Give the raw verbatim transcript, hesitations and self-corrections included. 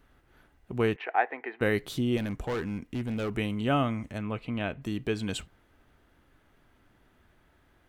which I think is very key and important, even though being young and looking at the business